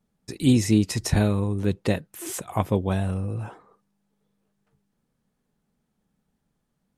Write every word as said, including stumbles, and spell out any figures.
It's easy to tell the depth of a well.